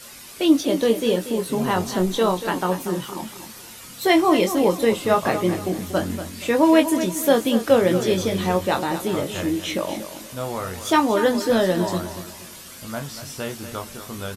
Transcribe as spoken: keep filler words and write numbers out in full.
并且对自己的付出还有成就感到自豪。最后也是我最需要改变的部分，学会为自己设定个人界限，还有表达自己的需求。像我认识的人只